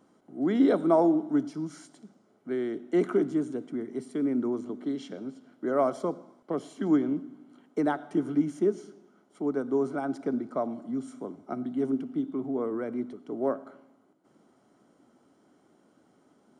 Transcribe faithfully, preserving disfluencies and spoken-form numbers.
We have now reduced the acreages that we are issuing in those locations. We are also pursuing inactive leases so that those lands can become useful and be given to people who are ready to, to work.